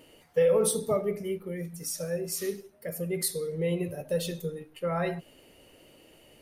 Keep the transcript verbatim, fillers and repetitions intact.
They also publicly criticized Catholics who remained attached to their tribe.